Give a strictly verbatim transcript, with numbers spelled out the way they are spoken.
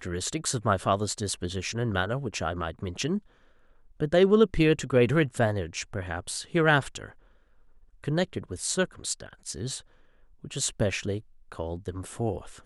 characteristics of my father's disposition and manner which I might mention, but they will appear to greater advantage, perhaps, hereafter, connected with circumstances which especially called them forth.